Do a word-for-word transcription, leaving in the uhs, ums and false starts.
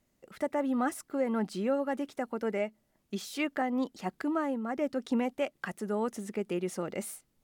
再びマスクへの需要ができたことで、いっしゅうかんにひゃくまいまでと決めて活動を続けているそうです。